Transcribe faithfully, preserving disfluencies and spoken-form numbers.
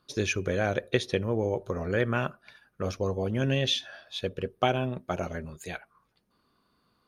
Antes de superar este nuevo problema, los borgoñones se preparan para renunciar.